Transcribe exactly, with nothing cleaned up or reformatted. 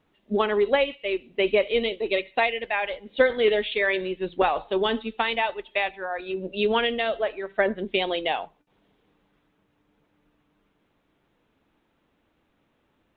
want to relate, they, they get in it, they get excited about it, and certainly they're sharing these as well. So once you find out which badger are, you, you want to know, let your friends and family know.